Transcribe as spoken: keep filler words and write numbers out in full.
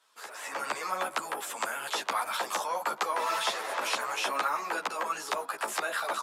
סימנים על הגוף אומרת שבא לך למחוק הכל, לשבת בשמש עולם גדול, לזרוק את עצמך על